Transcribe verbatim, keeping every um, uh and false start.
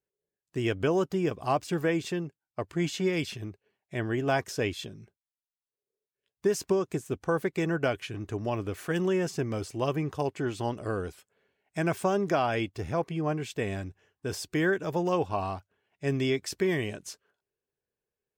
The ability of observation, appreciation, and relaxation. This book is the perfect introduction to one of the friendliest and most loving cultures on earth, and a fun guide to help you understand the spirit of aloha and the experience